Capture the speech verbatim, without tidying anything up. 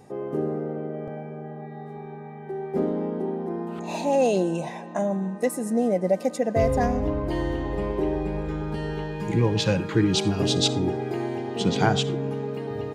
Hey, um, this is Nina. Did I catch you at a bad time? You always had the prettiest smiles in school, since high school.